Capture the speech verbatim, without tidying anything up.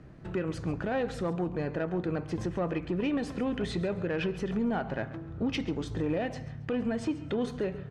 В Пермском крае в свободное от работы на птицефабрике время строит у себя в гараже терминатора. Учит его стрелять, произносить тосты,